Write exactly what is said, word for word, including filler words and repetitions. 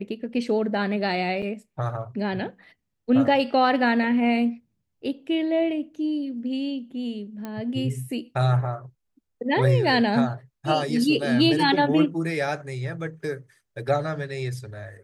कि किशोर दा ने गाया है ये हाँ हाँ गाना। उनका हाँ एक और गाना है, एक लड़की भीगी भागी सी, हाँ हाँ। सुना है वही ये वही गाना? हाँ हाँ, ये ये सुना है ये मेरे को, गाना भी। बोल पूरे याद नहीं है बट गाना मैंने ये सुना है।